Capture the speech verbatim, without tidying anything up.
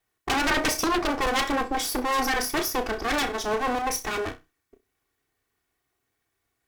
Проводори постійно конкуруватимуть між собою за ресурси і контроль над важливими містами.